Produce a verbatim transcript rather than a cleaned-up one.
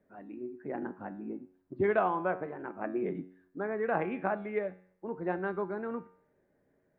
खाली है जी, खजाना खाली है जी, जिहड़ा आउंदा खजाना खाली है जी। मैं कहा जिहड़ा है ही खाली है उन्होंने खजाना क्यों कहने, उन्होंने